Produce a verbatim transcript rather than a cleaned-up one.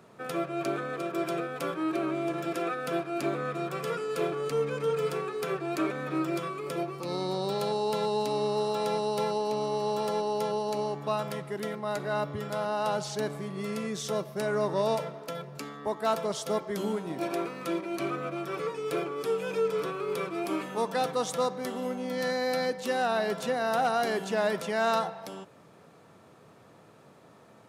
Μικρή μ' αγάπη να σε φιλήσω θέλω εγώ πω κάτω στο πηγούνι. Πω κάτω στο πηγούνι ετσιά, ετσιά, ετσιά, ετσιά.